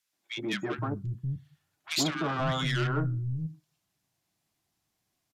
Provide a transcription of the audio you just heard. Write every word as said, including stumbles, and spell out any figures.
be different. We start our year